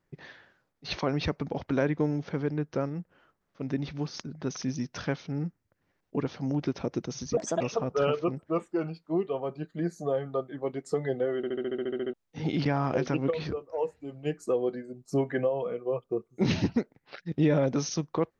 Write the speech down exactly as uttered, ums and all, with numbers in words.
Ich vor allem, ich habe auch Beleidigungen verwendet dann, von denen ich wusste, dass sie sie treffen oder vermutet hatte, dass sie sie besonders hart äh, treffen. Das, das ist ja nicht gut, aber die fließen einem dann über die Zunge, ne? Ja, Alter, die wirklich. Die kommen dann aus dem Nix, aber die sind so genau einfach. Das ist ja, das ist so Gott,